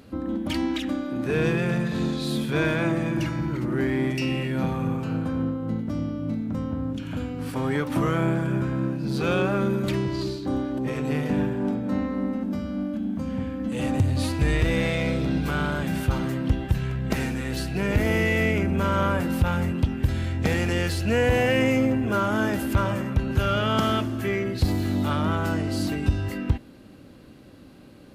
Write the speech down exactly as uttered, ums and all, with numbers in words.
This very hour, for your presence in here, in His name I find, in His name I find, in His name I find the peace I seek.